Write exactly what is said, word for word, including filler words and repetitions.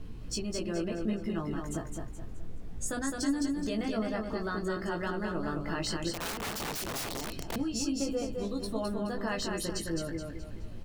Çin'de görmek mümkün olmakta. Sanatçının genel olarak kullandığı kavramlar olan karşıtlık, bu işinde de bulut formunda karşımıza çıkıyor.